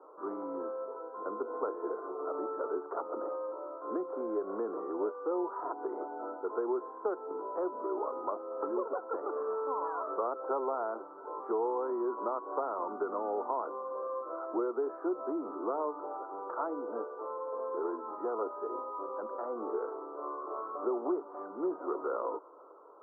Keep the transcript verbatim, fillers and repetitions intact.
breeze, and the pleasure of each other's company. Mickey and Minnie were so happy that they were certain everyone must feel the same. But alas, joy is not found in all hearts. Where there should be love, kindness, there is jealousy and anger. The witch Mizrabel